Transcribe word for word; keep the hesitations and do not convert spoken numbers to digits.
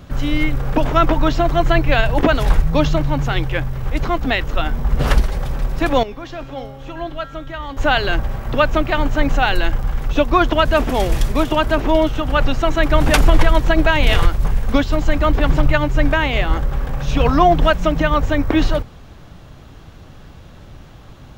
Pour point pour gauche cent trente-cinq au panneau, gauche cent trente-cinq et trente mètres. C'est bon, gauche à fond, sur long droite cent quarante salles, droite cent quarante-cinq salles, sur gauche droite à fond, gauche droite à fond, sur droite cent cinquante, ferme cent quarante-cinq barrières, gauche cent cinquante, ferme cent quarante-cinq barrières, sur long droite cent quarante-cinq plus